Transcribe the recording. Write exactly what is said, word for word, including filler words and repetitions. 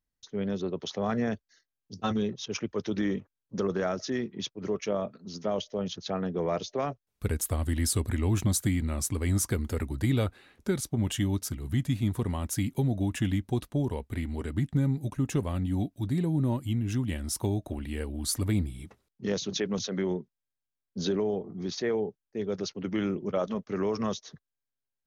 Slovenije za zaposlovanje. Z nami so šli pa tudi delodajalci iz področja zdravstva in socialnega varstva. Predstavili so priložnosti na slovenskem trgu dela ter s pomočjo celovitih informacij omogočili podporo pri morebitnem vključevanju v delovno in življenjsko okolje v Sloveniji. Jaz osebno sem bil zelo vesel tega, da smo dobili uradno priložnost